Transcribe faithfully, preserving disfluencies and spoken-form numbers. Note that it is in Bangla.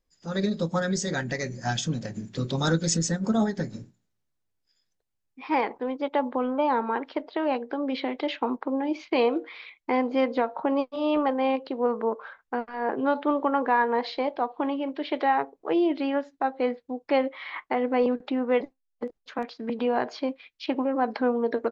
তাহলে কিন্তু তখন আমি সেই গানটাকে আহ, শুনে থাকি। তো তোমারও কি সেই সেম করা হয়ে থাকে? হ্যাঁ, তুমি যেটা বললে আমার ক্ষেত্রেও একদম বিষয়টা সম্পূর্ণই সেম। যে যখনই মানে কি বলবো, আহ, নতুন কোনো গান আসে তখনই কিন্তু সেটা ওই রিলস বা ফেসবুকের আর বা ইউটিউবের শর্টস ভিডিও আছে, সেগুলোর মাধ্যমে মূলত